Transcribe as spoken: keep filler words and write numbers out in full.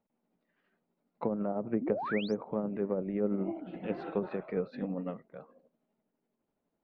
Con la abdicación de Juan de Balliol, Escocia quedó sin monarca.